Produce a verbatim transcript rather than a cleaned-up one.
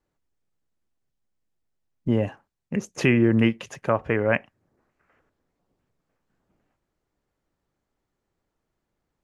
Yeah, it's too unique to copy, right?